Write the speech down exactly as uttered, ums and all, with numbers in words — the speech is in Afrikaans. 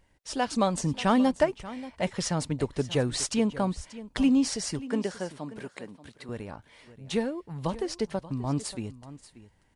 Slegs mans in China tyd. Ek gesels met dokter Joe Steenkamp, kliniese sielkundige van Brooklyn, Pretoria. Joe, wat is dit wat mans weet?